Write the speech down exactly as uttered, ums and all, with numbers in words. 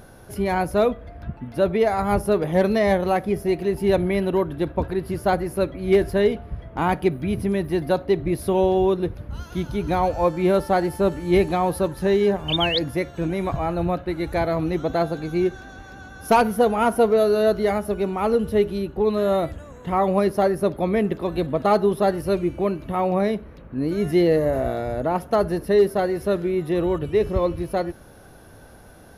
यहाँ सब जब अहाँ सब हेरने हेरलाखी से एकले छी मेन रोड जे पकड़े छी साथी सब ये छै अहाँ के बीच में जे जते बिसौल की की गांव अभी है साथी सब ये गांव सब छै हमारे एग्जैक्ट नहीं मालूम के कारण हम नहीं बता सके छी साथी सब अहाँ सब यदि अहाँ सबके मालूम छै कि कौन ठाव है साथी सब कमेंट करके बता दू साथी सब कौन ठाव है ई जे रास्ता जे छै साथी सब ई जे रोड देख रहल छी साथी